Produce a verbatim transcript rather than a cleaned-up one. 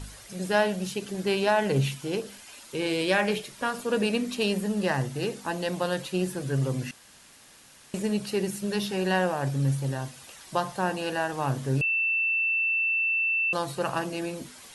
Güzel bir şekilde yerleşti. Ee, yerleştikten sonra benim çeyizim geldi. Annem bana çeyiz hazırlamış. Çeyizin içerisinde şeyler vardı mesela. Battaniyeler vardı. Ondan sonra annemin